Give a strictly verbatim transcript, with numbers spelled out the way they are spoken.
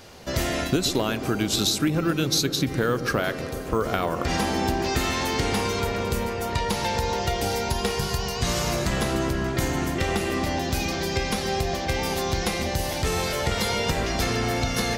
This line produces three hundred sixty pair of track per hour.